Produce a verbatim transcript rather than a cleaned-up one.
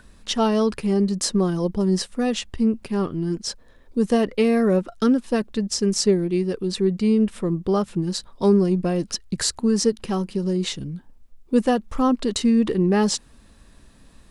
child candid smile upon his fresh pink countenance, with that air of unaffected sincerity that was redeemed from bluffness only by its exquisite calculation, with that promptitude and mastery